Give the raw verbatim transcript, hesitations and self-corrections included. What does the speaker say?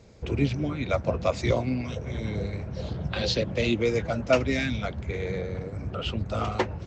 turismo y la aportación eh, a ese P I B de Cantabria, en la que resulta